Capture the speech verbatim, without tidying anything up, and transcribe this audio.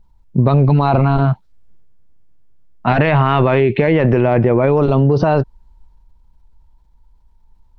Bunk मारना। अरे हाँ भाई, क्या याद दिला दिया भाई, वो लंबू सा